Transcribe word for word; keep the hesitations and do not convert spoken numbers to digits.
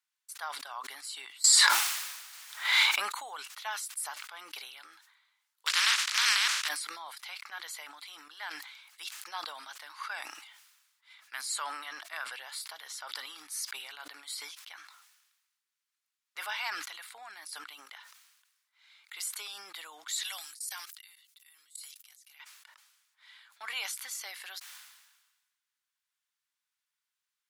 av dagens ljus. En koltrast satt på en gren och den öppna näbben som avtecknade sig mot himlen vittnade om att den sjöng. Men sången överröstades av den inspelade musiken. Det var hemtelefonen som ringde. Kristin drogs långsamt ut ur musikens grepp. Hon reste sig för att